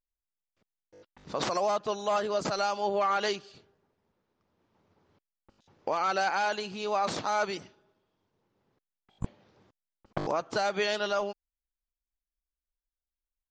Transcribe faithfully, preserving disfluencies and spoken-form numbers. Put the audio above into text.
فصلوات الله وسلامه عليه وعلى آله وأصحابه والتابعين لهم